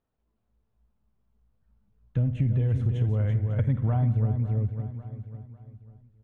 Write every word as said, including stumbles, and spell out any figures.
Don't you dare switch away. I think rhymes are